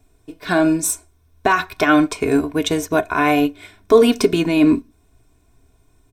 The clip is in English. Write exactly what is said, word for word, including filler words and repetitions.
it comes back down to, which is what I believe to be the